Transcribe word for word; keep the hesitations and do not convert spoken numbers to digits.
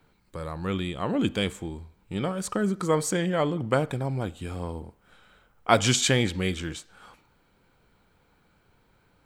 But I'm really, I'm really thankful. You know, it's crazy because I'm sitting here, I look back and I'm like, yo, I just changed majors.